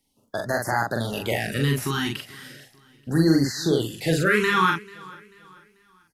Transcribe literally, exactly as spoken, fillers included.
that's happening again. And it's like really shitty. Because right now I'm